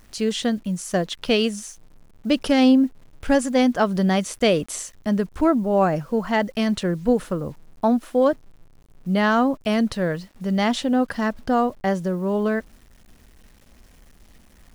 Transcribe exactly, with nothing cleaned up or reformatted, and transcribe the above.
Constitution in such case, became President of the United States, and the poor boy who had entered Buffalo on foot now entered the national capital as the ruler